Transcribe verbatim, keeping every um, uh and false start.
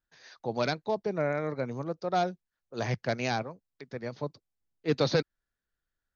Como eran copias, no eran el organismo electoral, las escanearon y tenían fotos. Entonces,